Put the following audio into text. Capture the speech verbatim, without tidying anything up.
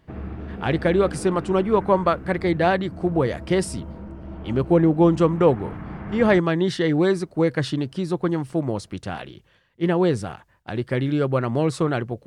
Alikaliwa akisema, tunajua kwamba katika idadi kubwa ya kesi imekuwa ni ugonjwa mdogo. Hiyo haimaanishi haiwezi kuweka shinikizo kwenye mfumo wa hospitali. Inaweza, alikaliliwa Bwana Morrison alipokuwa